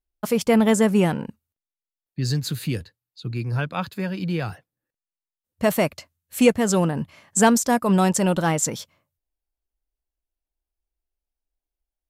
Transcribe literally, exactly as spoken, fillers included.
Darf ich denn reservieren? Wir sind zu viert. So gegen halb acht wäre ideal. Perfekt. Vier Personen. Samstag um neunzehn Uhr dreißig.